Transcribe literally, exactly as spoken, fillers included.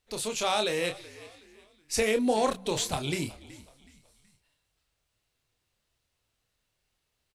sociale è: se è morto sta lì.